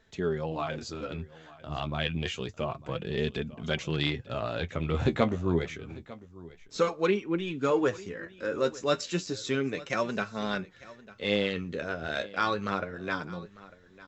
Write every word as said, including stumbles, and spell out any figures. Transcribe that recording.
materialize than um, I had initially thought, but it did eventually uh, come to come to fruition. So what do you what do you go with here? Uh, let's let's just assume that Calvin DeHaan and uh, Ali Mata are not in the